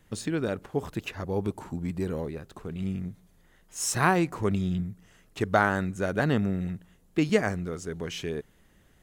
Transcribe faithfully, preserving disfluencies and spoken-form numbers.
ماسی رو در پخت کباب کوبیده رعایت کنیم، سعی کنیم که بند زدنمون به یه اندازه باشه